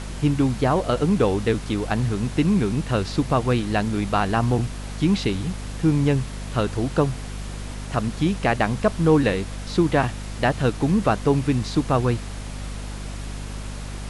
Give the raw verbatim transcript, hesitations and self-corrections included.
Hindu giáo ở Ấn Độ đều chịu ảnh hưởng tín ngưỡng thờ Supaway là người Bà La Môn, chiến sĩ, thương nhân, thợ thủ công. Thậm chí cả đẳng cấp nô lệ, Sudra, đã thờ cúng và tôn vinh Supaway.